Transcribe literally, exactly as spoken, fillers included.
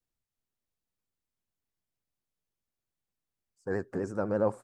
Certeza da melhor